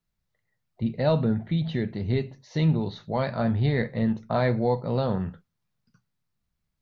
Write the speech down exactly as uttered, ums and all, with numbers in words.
The album featured the hit singles "Why I'm Here" and "I Walk Alone".